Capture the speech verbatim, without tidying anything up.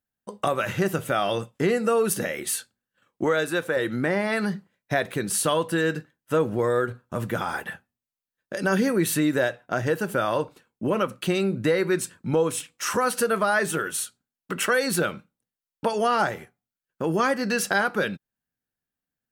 of Ahithophel in those days were as if a man had consulted the word of God. Now here we see that Ahithophel, one of King David's most trusted advisors, betrays him. But why? Why did this happen?